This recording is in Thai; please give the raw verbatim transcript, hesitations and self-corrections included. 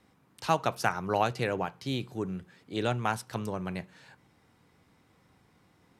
เท่ากับสามร้อยเทราวัตต์ที่คุณอีลอนมัสก์คำนวณมาเนี่ย